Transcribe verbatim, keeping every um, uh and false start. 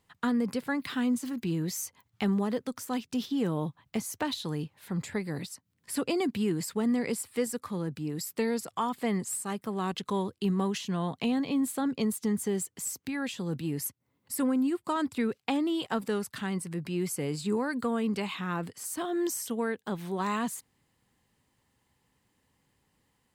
on the different kinds of abuse and what it looks like to heal, especially from triggers. So in abuse, when there is physical abuse, there is often psychological, emotional, and in some instances, spiritual abuse. So when you've gone through any of those kinds of abuses, you're going to have some sort of last